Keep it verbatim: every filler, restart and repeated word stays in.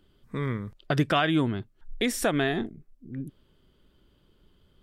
अधिकारियों में। इस समय